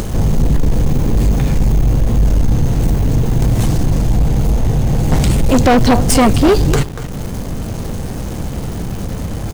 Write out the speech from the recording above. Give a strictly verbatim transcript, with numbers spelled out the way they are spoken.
এটাও থাকছে আর কি।